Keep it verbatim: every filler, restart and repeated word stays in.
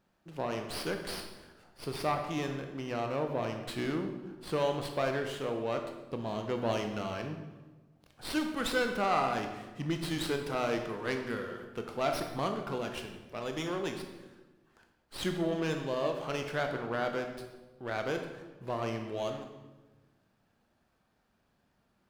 Volume six. Sasaki and Miyano, Volume two. So I'm a Spider, So What? The manga, Volume nine. Super Sentai! Himitsu Sentai Gorenger, the classic manga collection, finally being released. Superwoman in Love, Honey Trap and Rabbit, Rabbit, Volume one.